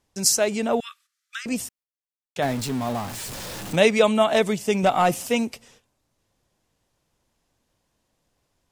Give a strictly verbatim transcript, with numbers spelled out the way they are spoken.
and say, you know what, maybe things change in my life. Maybe I'm not everything that I think